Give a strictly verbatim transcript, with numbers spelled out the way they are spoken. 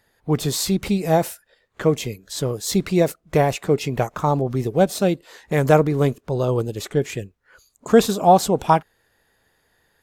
which is C P F Coaching. So C P F coaching dot com will be the website, and that'll be linked below in the description. Chris is also a podcast